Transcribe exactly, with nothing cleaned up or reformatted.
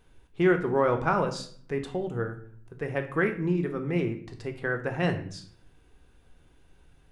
Here at the royal palace, they told her that they had great need of a maid to take care of the hens.